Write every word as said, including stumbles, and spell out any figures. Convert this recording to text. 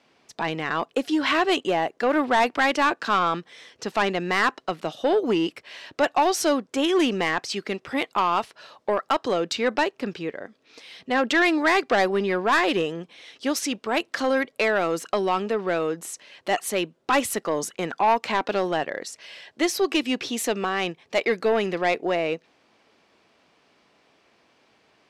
by now. If you haven't yet, go to ragbri dot com to find a map of the whole week, but also daily maps you can print off or upload to your bike computer. Now, during RAGBRAI, when you're riding, you'll see bright colored arrows along the roads that say bicycles in all capital letters. This will give you peace of mind that you're going the right way.